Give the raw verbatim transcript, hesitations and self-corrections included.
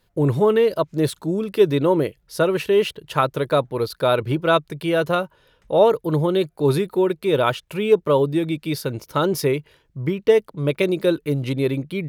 उन्होंने अपने स्कूल के दिनों में सर्वश्रेष्ठ छात्र का पुरस्कार भी प्राप्त किया था और उन्होंने कोझिकोड के राष्ट्रीय प्रौद्योगिकी संस्थान से बी टेक मैकेनिकल इंजीनियरिंग की